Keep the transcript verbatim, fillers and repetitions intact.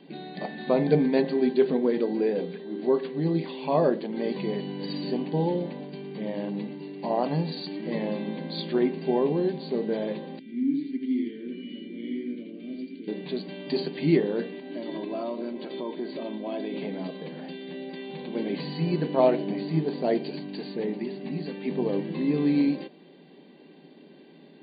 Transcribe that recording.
a fundamentally different way to live. We've worked really hard to make it simple and honest and straightforward so that you use the gear in a way that allows it to just disappear and will allow them to focus on why they came out there. When they see the product and they see the site, to, to say these, these are people are really